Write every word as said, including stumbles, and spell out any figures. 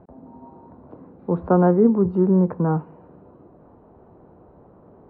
установи будильник на